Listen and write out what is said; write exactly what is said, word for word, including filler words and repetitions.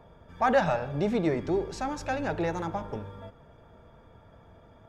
Padahal di video itu sama sekali nggak kelihatan apapun.